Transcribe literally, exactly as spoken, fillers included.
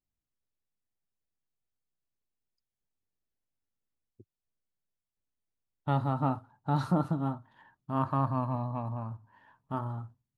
हाँ हाँ हाँ हाँ हाँ हाँ हाँ हाँ हाँ हाँ हाँ हाँ हाँ